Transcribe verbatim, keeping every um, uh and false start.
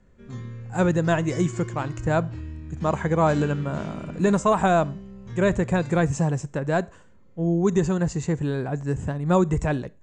ابدا ما عندي اي فكره عن الكتاب، قلت ما راح اقراه الا لما لانه صراحه قريته كانت قرايته سهله ست اعداد، وودي اسوي نفس الشيء في العدد الثاني، ما ودي اتعلق